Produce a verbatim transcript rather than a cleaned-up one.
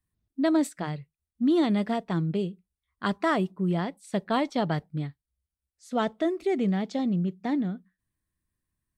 नमस्कार, मी अनघा तांबे. आता ऐकूयात सकाळच्या बातम्या. स्वातंत्र्य दिनाच्या निमित्तानं